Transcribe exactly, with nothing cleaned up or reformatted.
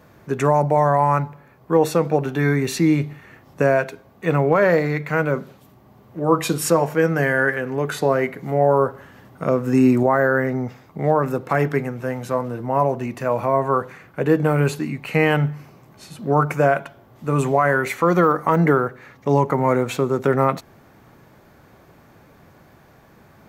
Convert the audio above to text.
the drawbar on. Real simple to do. You see that in a way it kind of works itself in there and looks like more of the wiring, more of the piping and things on the model detail. However, I did notice that you can work that those wires further under the locomotive so that they're not